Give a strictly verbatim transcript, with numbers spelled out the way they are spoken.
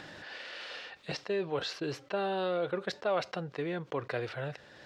Este pues está, creo que está bastante bien porque a diferencia